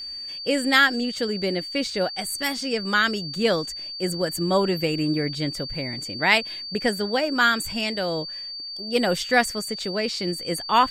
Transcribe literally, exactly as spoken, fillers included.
is not mutually beneficial, especially if mommy guilt is what's motivating your gentle parenting, right? Because the way moms handle, you know, stressful situations is often